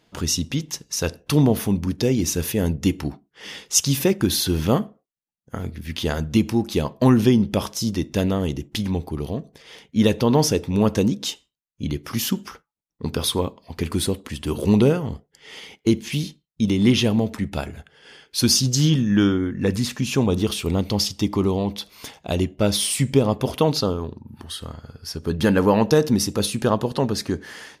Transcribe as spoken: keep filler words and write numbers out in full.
précipite, ça tombe en fond de bouteille et ça fait un dépôt. Ce qui fait que ce vin, hein, vu qu'il y a un dépôt qui a enlevé une partie des tanins et des pigments colorants, il a tendance à être moins tannique, il est plus souple, on perçoit en quelque sorte plus de rondeur, et puis il est légèrement plus pâle. Ceci dit, le, la discussion, on va dire, sur l'intensité colorante, elle est pas super importante. Ça, bon, ça, ça peut être bien de l'avoir en tête, mais c'est pas super important parce que